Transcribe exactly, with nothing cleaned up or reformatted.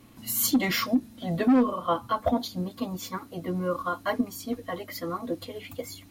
S'il échoue, il demeurera apprenti mécanicien et demeurera admissible à l'examen de qualification.